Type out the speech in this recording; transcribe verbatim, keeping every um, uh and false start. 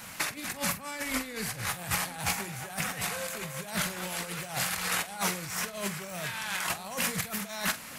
People party music. That's exactly, that's exactly what we got. That was so good. I hope you come back.